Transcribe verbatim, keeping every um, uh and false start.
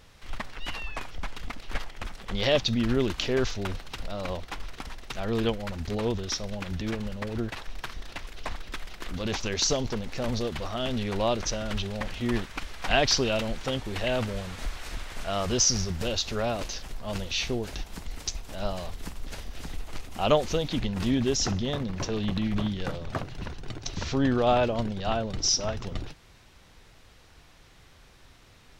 And you have to be really careful. Uh, I really don't want to blow this. I want to do them in order. But if there's something that comes up behind you, a lot of times you won't hear it. Actually, I don't think we have one. Uh, this is the best route on this short. Uh, I don't think you can do this again until you do the uh, free ride on the island cycling.